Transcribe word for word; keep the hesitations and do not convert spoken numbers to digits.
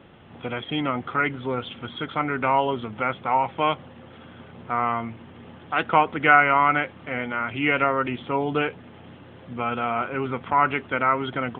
that I seen on Craigslist for six hundred dollars, a best offer. Um, I caught the guy on it, and uh, he had already sold it, but uh, it was a project that I was going to